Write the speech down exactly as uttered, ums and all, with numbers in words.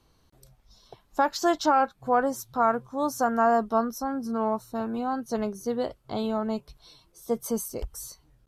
Fractionally charged quasiparticles are neither bosons nor fermions and exhibit anyonic statistics.